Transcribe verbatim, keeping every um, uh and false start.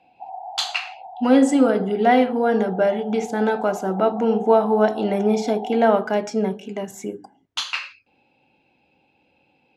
Mwezi wa Julai huwa na baridi sana kwa sababu mvua huwa inanyesha kila wakati na kila siku.